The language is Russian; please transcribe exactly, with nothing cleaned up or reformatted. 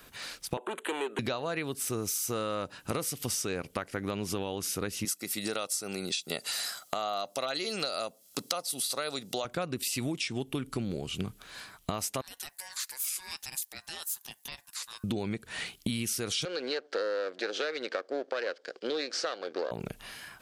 с попытками договариваться с РСФСР, так тогда называлась Российская Федерация нынешняя, а параллельно пытаться устраивать блокады всего, чего только можно. А стат... домик, и совершенно нет в державе никакого порядка. Ну и самое главное,